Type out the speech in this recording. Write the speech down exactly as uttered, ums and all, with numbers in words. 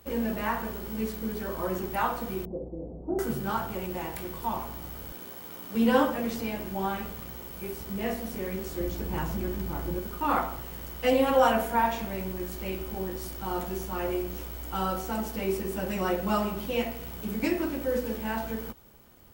in the back of the police cruiser or is about to be put in. The person's not getting back in the car. We don't understand why it's necessary to search the passenger compartment of the car. And you had a lot of fracturing with state courts uh, deciding. Uh, some states said something like, well, you can't, if you're going to put the person in the passenger